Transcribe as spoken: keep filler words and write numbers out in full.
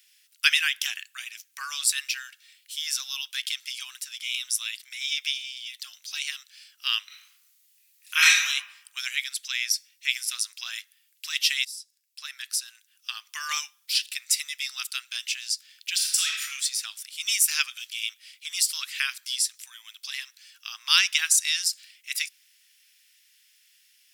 I mean, I get it, right? If Burrow's injured, he's a little bit gimpy going into the games. Like, maybe you don't play him. Um, either way, whether Higgins plays, Higgins doesn't play. Play Chase, play Mixon. Um, Burrow should continue being left on benches just until he proves he's healthy. He needs to have a good game. He needs to look half decent before you want to play him. Uh, my guess is it takes